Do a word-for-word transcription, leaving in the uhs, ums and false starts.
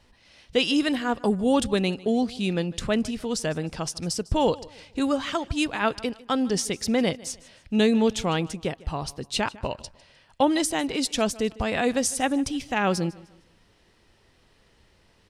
They even have award-winning all-human twenty-four seven customer support who will help you out in under six minutes. No more trying to get past the chatbot. Omnisend is trusted by over seventy thousand